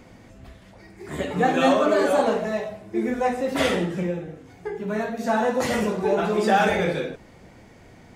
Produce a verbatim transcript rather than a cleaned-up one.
यार मेरे को ऐसा लगता है कि रिलैक्सेशन है कि भाई आप इशारे तो कर सकते हो, इशारे कर सकते